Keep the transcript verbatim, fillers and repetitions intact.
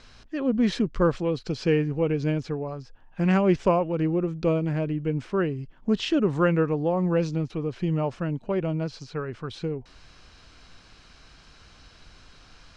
It would be superfluous to say what his answer was, and how he thought what he would have done had he been free, which should have rendered a long residence with a female friend quite unnecessary for Sue.